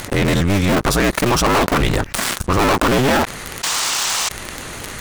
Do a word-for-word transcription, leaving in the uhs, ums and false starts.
en el vídeo. Lo que pasa es que hemos hablado con ella. Hemos hablado con ella